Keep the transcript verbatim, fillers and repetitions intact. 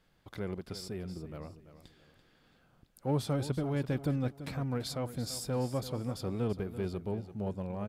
Look a little bit to see under the mirror. Also, it's a bit weird, they've done the camera itself in silver, so I think that's a little bit visible, more than I like.